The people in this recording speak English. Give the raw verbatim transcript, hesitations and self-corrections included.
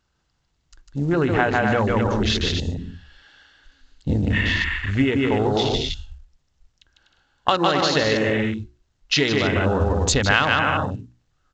He really has no interest in, in vehicles. Unlike, say, Jay Leno or Tim Allen,